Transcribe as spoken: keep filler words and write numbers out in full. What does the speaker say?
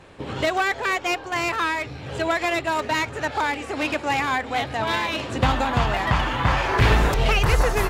They work hard, they play hard, so we're going to go back to the party so we can play hard with That's them. Right. So don't go nowhere. Hey, this is